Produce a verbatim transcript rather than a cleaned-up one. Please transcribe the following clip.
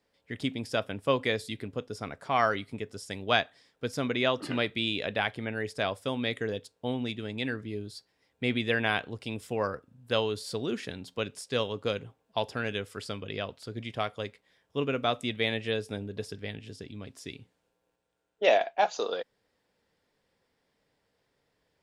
you're keeping stuff in focus. You can put this on a car, you can get this thing wet. But somebody else who might be a documentary style filmmaker that's only doing interviews, maybe they're not looking for those solutions, but it's still a good alternative for somebody else. So could you talk like a little bit about the advantages and then the disadvantages that you might see? Yeah, absolutely.